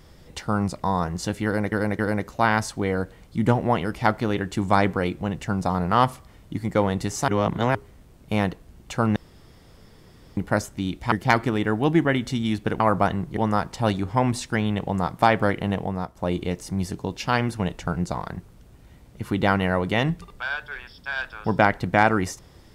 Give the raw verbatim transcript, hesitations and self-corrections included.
turns on. So if you're in a, in a, in a class where you don't want your calculator to vibrate when it turns on and off, you can go into and turn you press the power. Your calculator will be ready to use, but a power button it will not tell you home screen, it will not vibrate, and it will not play its musical chimes when it turns on. If we down arrow again, we're back to battery status.